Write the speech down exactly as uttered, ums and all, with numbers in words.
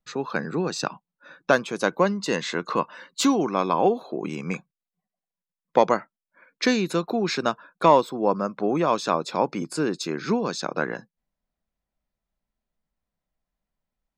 鼠很弱小，但却在关键时刻救了老虎一命。宝贝儿，这一则故事呢，告诉我们不要小瞧比自己弱小的人。